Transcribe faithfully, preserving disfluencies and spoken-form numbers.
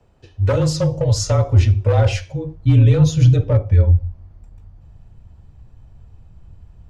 Dançam com sacos de plástico e lenços de papel.